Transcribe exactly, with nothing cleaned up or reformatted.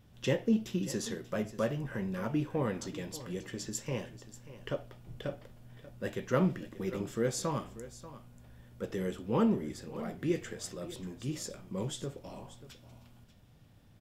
gently teases her by butting her knobby horns against Beatrice's hand, tup, tup, like a drumbeat waiting for a song. But there is one reason why Beatrice loves Mugisa most of all.